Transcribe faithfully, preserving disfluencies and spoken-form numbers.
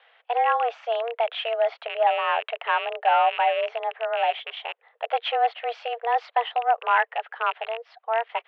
It had always seemed that she was to be allowed to come and go by reason of her relationship, but that she was to receive no special mark of confidence or affection.